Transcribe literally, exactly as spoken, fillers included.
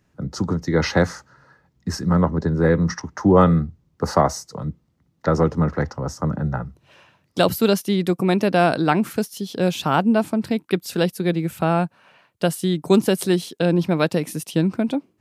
ein zukünftiger Chef ist immer noch mit denselben Strukturen befasst und da sollte man vielleicht noch was dran ändern. Glaubst du, dass die Documenta da langfristig äh, Schaden davon trägt? Gibt es vielleicht sogar die Gefahr, dass sie grundsätzlich äh, nicht mehr weiter existieren könnte?